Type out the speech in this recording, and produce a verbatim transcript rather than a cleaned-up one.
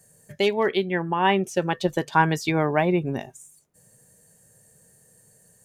they were in your mind so much of the time as you were writing this?